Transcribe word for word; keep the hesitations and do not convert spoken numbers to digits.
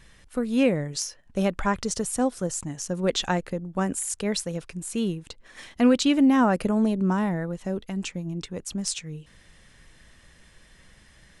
For years, they had practiced a selflessness of which I could once scarcely have conceived, and which even now I could only admire without entering into its mystery.